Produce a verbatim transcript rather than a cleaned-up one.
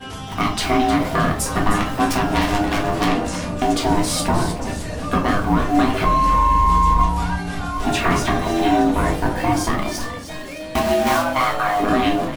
and turn your thoughts about what are running our lives into a story about what might happen. The trust only you are focused. And we know that our brain